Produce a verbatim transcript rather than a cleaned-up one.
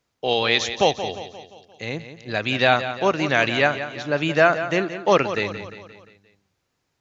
o es poco. ¿eh? La vida ordinaria es la vida del orden.